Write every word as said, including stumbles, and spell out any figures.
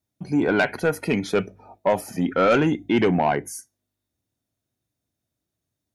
The elective kingship of the early Edomites.